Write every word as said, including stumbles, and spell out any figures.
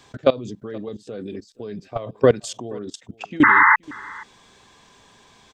dot com is a great website that explains how a credit score is computed.